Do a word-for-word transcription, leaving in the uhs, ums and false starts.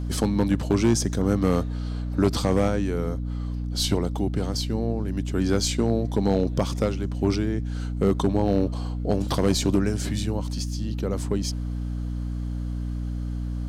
Les fondements du projet, c'est quand même euh, le travail euh, sur la coopération, les mutualisations, comment on partage les projets, euh, comment on, on travaille sur de l'infusion artistique à la fois ici.